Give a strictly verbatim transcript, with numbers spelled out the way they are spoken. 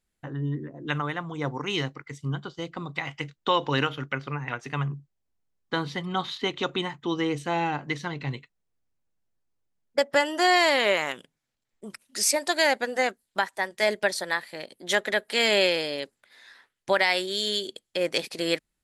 la novela muy aburrida, porque si no, entonces es como que ah, este es todopoderoso el personaje, básicamente. Entonces, no sé qué opinas tú de esa, de esa mecánica. Depende, siento que depende bastante del personaje. Yo creo que por ahí eh, de escribir